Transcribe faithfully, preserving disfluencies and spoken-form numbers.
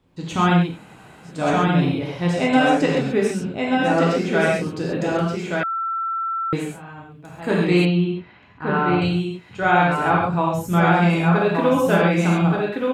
to try and enlarged personality traits or disability traits could be could be drugs, alcohol, smoking, but it could also be some but it could